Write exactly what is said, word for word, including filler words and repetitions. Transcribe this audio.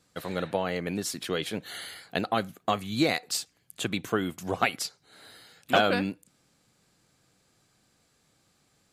if I'm going to buy him in this situation, and I've I've yet to be proved right. Okay. Um,